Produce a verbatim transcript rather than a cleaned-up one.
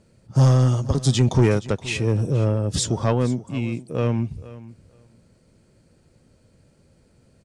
A, bardzo dziękuję, tak się e, wsłuchałem i um,